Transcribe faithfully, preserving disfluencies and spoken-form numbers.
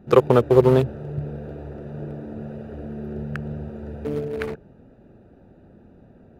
Trochu nepohodlný.